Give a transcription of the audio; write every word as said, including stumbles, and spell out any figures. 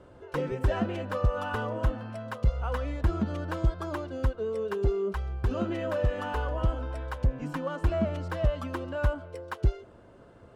Baby, tell me go on. How will you do, do, do, do, do, do, do? Do me where I want. You see what's late, you know.